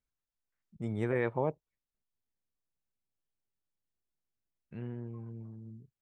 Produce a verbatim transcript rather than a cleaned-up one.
อย่างนี้เลยเพราะว่าอืม